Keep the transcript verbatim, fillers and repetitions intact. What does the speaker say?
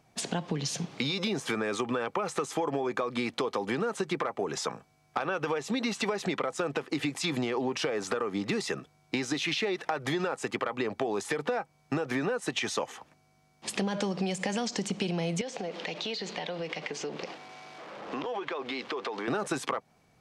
С прополисом. Единственная зубная паста с формулой Colgate Total двенадцать и прополисом. Она до восьмидесяти восьми процентов эффективнее улучшает здоровье десен и защищает от двенадцати проблем полости рта на двенадцать часов. Стоматолог мне сказал, что теперь мои десны такие же здоровые, как и зубы. Новый Colgate Total двенадцать с прополисом.